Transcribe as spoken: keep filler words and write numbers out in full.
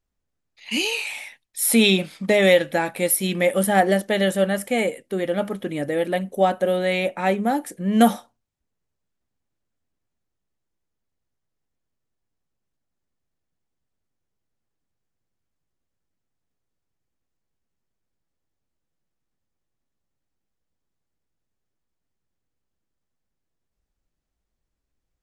Sí, de verdad que sí. Me, o sea, las personas que tuvieron la oportunidad de verla en cuatro D IMAX, no.